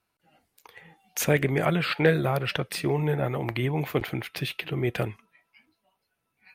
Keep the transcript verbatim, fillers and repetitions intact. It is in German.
Zeige mir alle Schnellladestationen in einer Umgebung von fünfzig Kilometern.